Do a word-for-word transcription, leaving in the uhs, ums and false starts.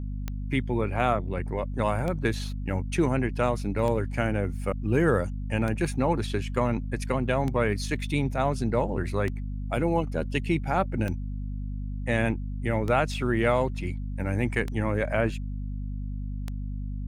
people that have, like, well, you know, I have this, you know, two hundred thousand dollars kind of uh, lira, and I just noticed it's gone, it's gone down by sixteen thousand dollars. Like, I don't want that to keep happening. And, you know, that's the reality. And I think, it, you know, as